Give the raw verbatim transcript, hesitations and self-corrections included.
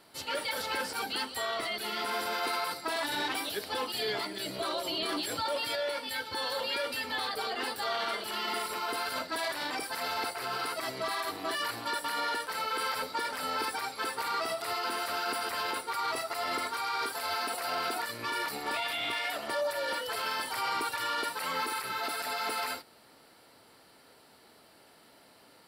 Esquece, esquece o Vitória. Nie powiem, nie powiem, nie powiem, nie powiem, nie ma do